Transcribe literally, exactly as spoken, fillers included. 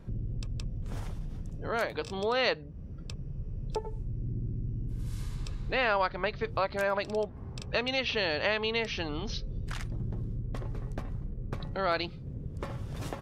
Alright, got some lead. Now I can make I can now make more ammunition, ammunitions. Alrighty.